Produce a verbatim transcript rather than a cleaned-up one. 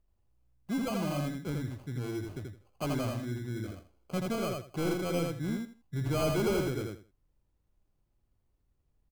Bu zamanın üstüne eriştim Allah'ın izniyle. Kaçarak, korkarak değil, mücadele ederek.